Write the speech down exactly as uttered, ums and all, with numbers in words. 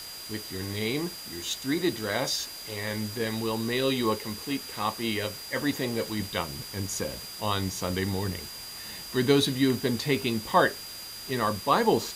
with your name, your street address, and then we'll mail you a complete copy of everything that we've done and said on Sunday morning. For those of you who've been taking part in our Bible